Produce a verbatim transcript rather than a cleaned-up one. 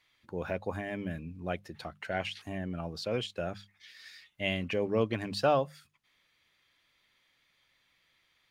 will heckle him and like to talk trash to him and all this other stuff. And Joe Rogan himself